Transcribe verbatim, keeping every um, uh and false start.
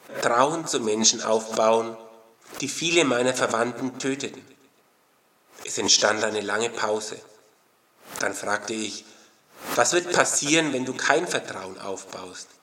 Vertrauen zu Menschen aufbauen, die viele meiner Verwandten töteten. Es entstand eine lange Pause. Dann fragte ich, was wird passieren, wenn du kein Vertrauen aufbaust?